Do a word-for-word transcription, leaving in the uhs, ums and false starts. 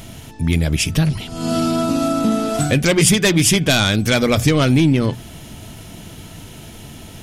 viene a visitarme. Entre visita y visita, entre adoración al niño